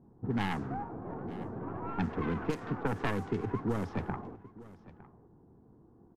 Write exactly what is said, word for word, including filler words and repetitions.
demand, and to reject its authority if it were set up.